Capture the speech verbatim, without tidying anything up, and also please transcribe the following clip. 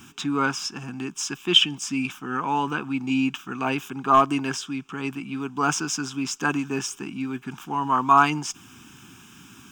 to us and its sufficiency for all that we need for life and godliness. We pray that you would bless us as we study this, that you would conform our minds